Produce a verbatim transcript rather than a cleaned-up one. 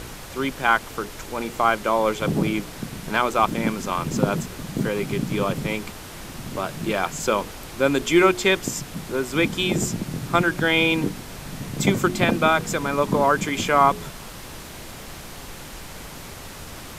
three pack for twenty-five dollars, I believe, and that was off Amazon, so that's a fairly good deal, I think. But yeah, so then the judo tips, the Zwickis, one hundred grain, two for ten bucks at my local archery shop.